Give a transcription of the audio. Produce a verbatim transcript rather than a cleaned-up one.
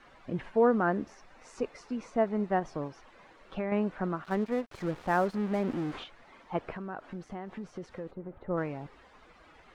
In four months, sixty-seven vessels, carrying from a hundred to a thousand men each, had come up from San Francisco to Victoria.